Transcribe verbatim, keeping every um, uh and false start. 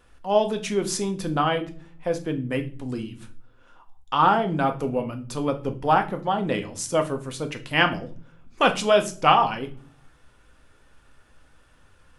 All that you have seen tonight has been make-believe. I'm not the woman to let the black of my nails suffer for such a camel, much less die.